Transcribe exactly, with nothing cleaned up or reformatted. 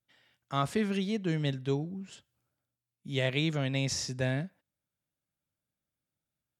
En février deux mille douze, il arrive un incident